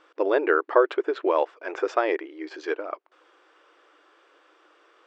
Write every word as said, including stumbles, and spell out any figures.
The lender parts with his wealth and society uses it up.